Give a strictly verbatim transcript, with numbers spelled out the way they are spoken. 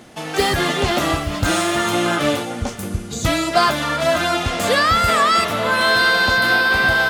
Shoebop, dark brown.